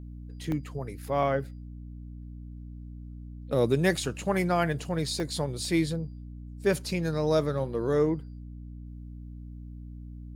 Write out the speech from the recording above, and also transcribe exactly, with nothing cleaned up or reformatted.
two twenty-five. Uh, the Knicks are twenty-nine and twenty-six on the season, fifteen and eleven on the road.